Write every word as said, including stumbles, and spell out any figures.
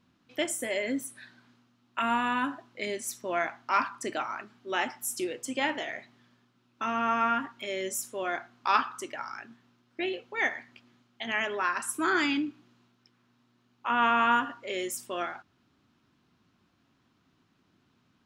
This is A is for octagon. Let's do it together. A is for octagon. Great work. And our last line, A is for